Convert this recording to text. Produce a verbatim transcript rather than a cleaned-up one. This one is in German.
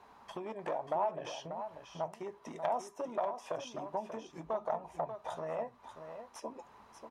frühen Germanischen markiert die erste Lautverschiebung den Übergang vom Prä zum